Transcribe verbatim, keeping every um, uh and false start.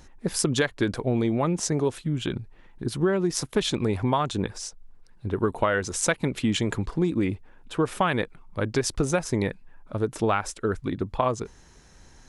If subjected to only one single fusion, it is rarely sufficiently homogeneous, and it requires a second fusion completely to refine it by dispossessing it of its last earthly deposit.